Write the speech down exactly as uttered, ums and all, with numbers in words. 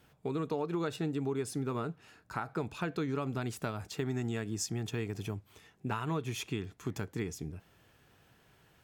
오늘은 또 어디로 가시는지 모르겠습니다만 가끔 팔도 유람 다니시다가 재미있는 이야기 있으면 저에게도 좀 나눠주시길 부탁드리겠습니다.